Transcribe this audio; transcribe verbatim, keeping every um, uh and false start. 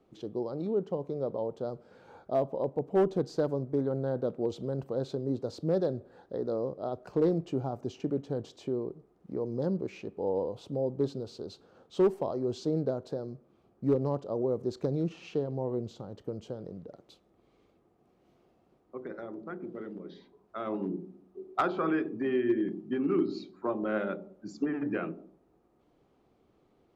ago, and you were talking about uh, a, a purported seven billionaire that was meant for S M Es that Smeden, you know, uh, claimed to have distributed to your membership or small businesses. So far, you're saying that um, you're not aware of this. Can you share more insight concerning that? Okay, um, thank you very much. Um, actually, the the news from uh, the Smeden